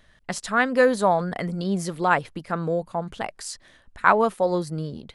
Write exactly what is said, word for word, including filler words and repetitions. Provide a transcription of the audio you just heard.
As time goes on and the needs of life become more complex, power follows need.